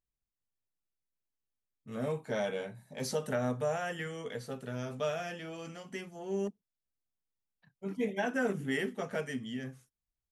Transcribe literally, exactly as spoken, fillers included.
Não, cara, é só trabalho, é só trabalho, não tem voo, não tem nada a ver com academia.